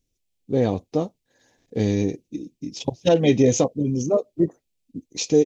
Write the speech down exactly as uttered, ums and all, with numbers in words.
Veyahut da, eee, i i sosyal medya hesaplarınızda bir, işte